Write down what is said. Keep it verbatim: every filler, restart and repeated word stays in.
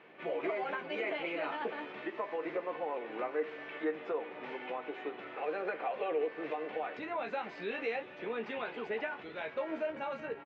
无你你也听啦，你法国你感觉看有人在演奏，你们摸就顺，好像在考俄罗斯方块。今天晚上十点，请问今晚住谁家？住在东森超市。